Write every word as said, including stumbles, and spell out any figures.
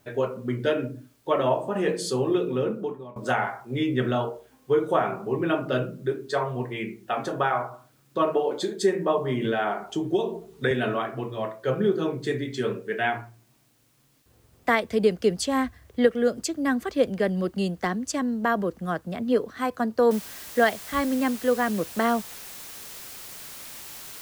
Quận Bình Tân qua đó phát hiện số lượng lớn bột ngọt giả nghi nhập lậu với khoảng bốn mươi lăm tấn đựng trong một nghìn tám trăm bao. Toàn bộ chữ trên bao bì là Trung Quốc. Đây là loại bột ngọt cấm lưu thông trên thị trường Việt Nam. Tại thời điểm kiểm tra, lực lượng chức năng phát hiện gần một nghìn tám trăm bao bột ngọt nhãn hiệu hai con tôm loại hai mươi lăm ki lô gam một bao.